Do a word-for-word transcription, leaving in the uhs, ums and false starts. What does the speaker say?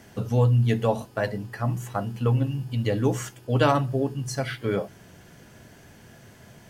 wurden jedoch bei den Kampfhandlungen in der Luft oder am Boden zerstört.